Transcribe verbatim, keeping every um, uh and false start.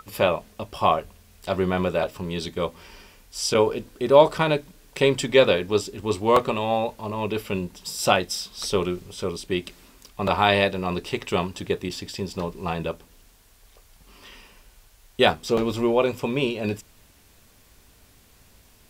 fell apart. I remember that from years ago. So it, it all kind of came together. It was it was work on all on all different sides, so to so to speak, on the hi-hat and on the kick drum to get these sixteenth note lined up. Yeah, so it was rewarding for me, and it's